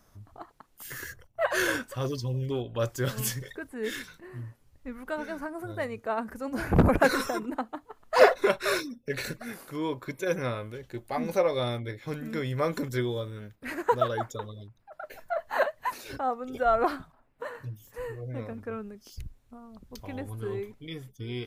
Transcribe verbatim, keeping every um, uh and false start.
사 조 정도 맞지 어, 맞지. 그치? 음. 물가가 계속 상승되니까 그 정도는 벌어야 되지 않나? 그거 그때 생각나는데 그 빵 사러 가는데 현금 음. 이만큼 들고 가는 나라 있잖아. 아 뭔지 알아. 음, 약간 그런 느낌. 아 버킷리스트. 버킷리스트